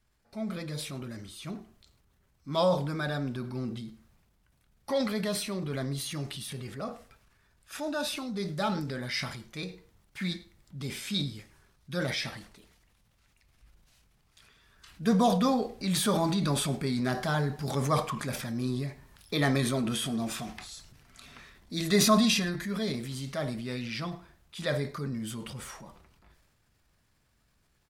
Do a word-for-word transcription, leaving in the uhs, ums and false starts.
Congrégation de la Mission, mort de Madame de Gondi, Congrégation de la Mission qui se développe, fondation des Dames de la Charité, puis des Filles de la Charité. De Bordeaux, il se rendit dans son pays natal pour revoir toute la famille et la maison de son enfance. Il descendit chez le curé et visita les vieilles gens qu'il avait connus autrefois.